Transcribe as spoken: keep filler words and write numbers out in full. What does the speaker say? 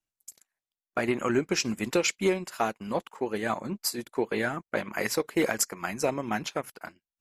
Bei den Olympischen Winterspielen traten Nordkorea und Südkorea beim Eishockey als gemeinsame Mannschaft an.